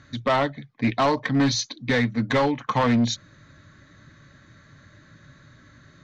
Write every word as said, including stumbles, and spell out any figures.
his bag, the alchemist gave the gold coins